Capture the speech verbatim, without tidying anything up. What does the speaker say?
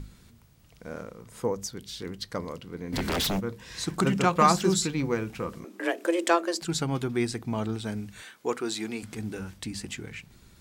uh, thoughts which which come out of an individual. But so could you talk us through? The path is pretty well trodden. Right. Could you talk us through some of the basic models and what was unique in the tea situation?